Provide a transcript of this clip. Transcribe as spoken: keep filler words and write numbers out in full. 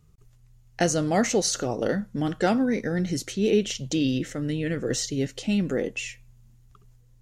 As a Marshall Scholar, Montgomery earned his P H D from the University of Cambridge.